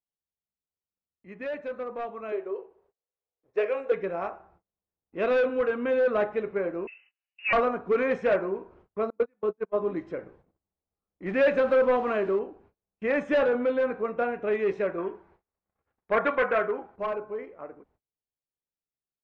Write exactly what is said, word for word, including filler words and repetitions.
ఇదే చంద్రబాబు నాయుడు జగన్ దగ్గర ఇరవై మూడు ఎమ్మెల్యేలు లాక్కెళ్ళిపోయాడు, వాళ్ళని కొనేశాడు, కొంతమంది మంత్రి పదవులు ఇచ్చాడు. ఇదే చంద్రబాబు నాయుడు కేసీఆర్ ఎమ్మెల్యేని కొనడానికి ట్రై చేశాడు, పట్టుబడ్డాడు, పారిపోయి అడుగు.